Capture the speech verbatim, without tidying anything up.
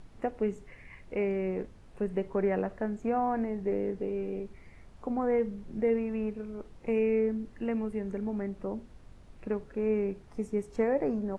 pues, eh, pues de corear las canciones, de, de como de, de vivir eh, la emoción del momento. Creo que, que sí es chévere y no